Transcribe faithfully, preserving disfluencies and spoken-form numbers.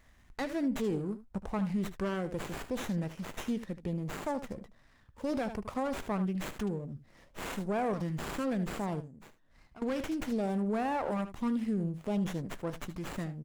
Evan Dhu, upon whose brow the suspicion that his chief had been insulted, pulled up a corresponding storm, swelled in sullen silence, awaiting to learn where or upon whom vengeance was to descend.